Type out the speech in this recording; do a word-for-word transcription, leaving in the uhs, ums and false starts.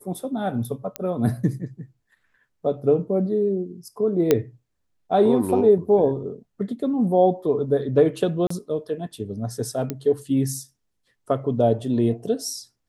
funcionário, não sou patrão, né? O patrão pode escolher. Aí Ô, eu falei, louco, pô, velho. por que que eu não volto? Da- Daí eu tinha duas alternativas, né? Você sabe que eu fiz faculdade de letras